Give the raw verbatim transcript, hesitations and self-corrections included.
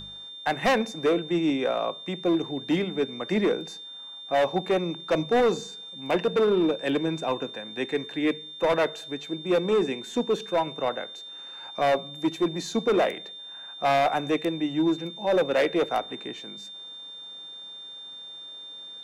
And hence there will be uh, people who deal with materials uh, who can compose multiple elements out of them. They can create products which will be amazing, super strong products, uh, which will be super light, uh, and they can be used in all a variety of applications.